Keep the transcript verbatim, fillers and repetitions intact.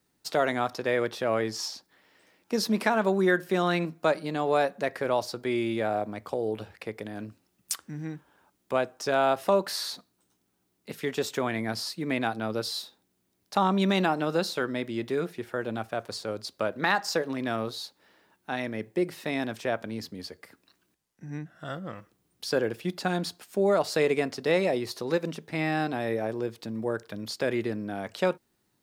Starting off today, which always gives me kind of a weird feeling, but you know what? That could also be uh, my cold kicking in. Mm-hmm. But uh, folks, if you're just joining us, you may not know this. Tom, you may not know this, or maybe you do if you've heard enough episodes, but Matt certainly knows I am a big fan of Japanese music. Mm-hmm. Oh. Said it a few times before. I'll say it again today. I used to live in Japan. I, I lived and worked and studied in uh, Kyoto.